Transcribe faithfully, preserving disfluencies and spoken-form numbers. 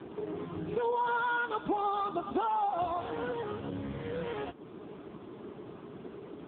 the one upon the throne.